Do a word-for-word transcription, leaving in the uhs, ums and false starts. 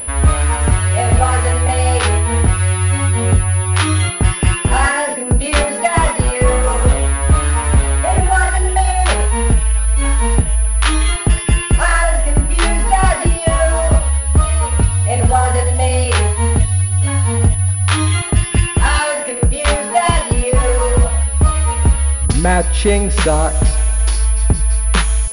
It wasn't me. I'm as confused as you. It wasn't me. I'm as confused as you. It wasn't me. I was confused as you. Matching socks.